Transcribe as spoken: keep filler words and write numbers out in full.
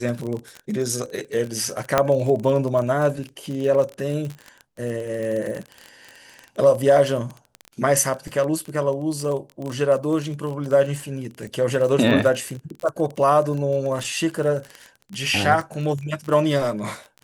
exemplo, eles, eles acabam roubando uma nave que ela tem, é, ela viaja mais rápido que a luz porque ela usa o gerador de improbabilidade infinita, que é o gerador de É. probabilidade infinita acoplado numa xícara de chá Ah, com movimento browniano.